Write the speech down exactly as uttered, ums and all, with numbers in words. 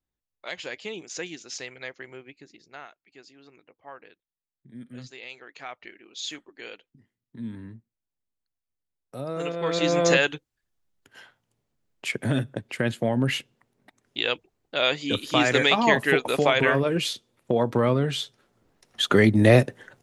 Actually, I can't even say he's the same in every movie because he's not, because he was in The Departed as Mm-mm. the angry cop dude who was super good. Mm. And of course, he's in Uh, Ted. Tra Transformers. Yep. Uh, The he he's the fighter. main Oh, character four, of the four fighter. brothers. Four brothers. It's great in that.